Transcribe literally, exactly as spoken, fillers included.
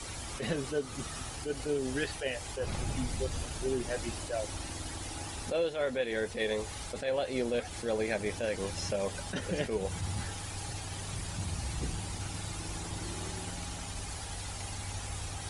the, the, the wristbands that lift really heavy stuff. Those are a bit irritating, but they let you lift really heavy things, so it's cool.